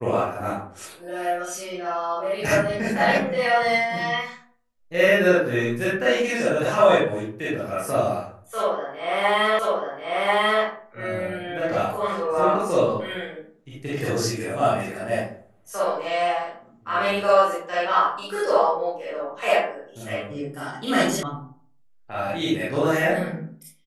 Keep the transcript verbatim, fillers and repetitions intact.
フロアだな。羨ましいな。アメリカに行きたいんだよね。えー、だって絶対行けるじゃん。だってハワイも行ってんだからさ。そうだね。そうだね。ううん。なんーん、か、それこ今度は、うそん。行ってみてほしいけどな、アメリカね。そうね。アメリカは絶対まあ、行くとは思うけど、早く行きたいってうん。いうか、今一番。あ、いいね。どの辺？うん。